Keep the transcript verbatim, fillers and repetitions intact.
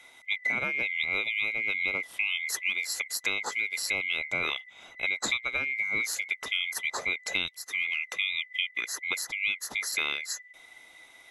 House of the Kings, which had tens to one million members, was immensely size.